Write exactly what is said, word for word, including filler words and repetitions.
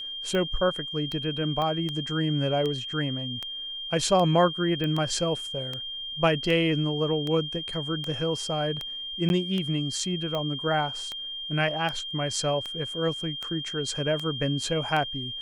So perfectly did it embody the dream that I was dreaming. I saw Marguerite and myself there, by day in the little wood that covered the hillside, in the evening seated on the grass, and I asked myself if earthly creatures had ever been so happy